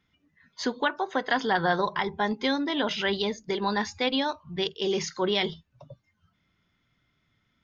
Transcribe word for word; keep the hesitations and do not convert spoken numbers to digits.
Su cuerpo fue trasladado al Panteón de los Reyes del monasterio de El Escorial.